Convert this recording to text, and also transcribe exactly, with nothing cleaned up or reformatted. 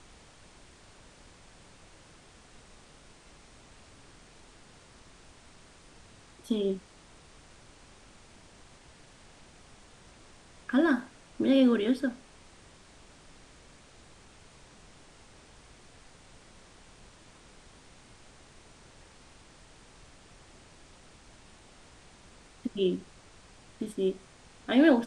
Sí. ¡Hala! Mira qué curioso. Sí, sí, sí. A mí me gusta.